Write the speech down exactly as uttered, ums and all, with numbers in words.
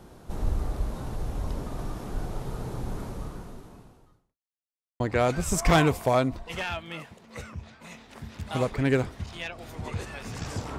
Oh my god, this is kind of fun. He got me. Hold up, can I get a... He had it overloaded.